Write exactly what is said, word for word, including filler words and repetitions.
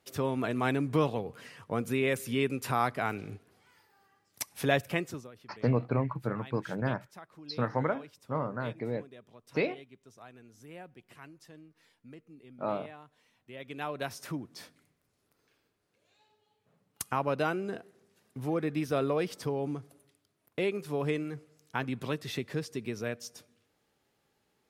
in meinem Büro und sehe es jeden Tag an. Vielleicht kennst du solche Bilder. Tengo tronco, pero no puedo caminar. ¿Es una alfombra? No, nada que ver. ¿Sí? Gibt es einen sehr bekannten mitten im Meer, der genau das tut. Aber dann wurde dieser Leuchtturm irgendwohin an die britische Küste gesetzt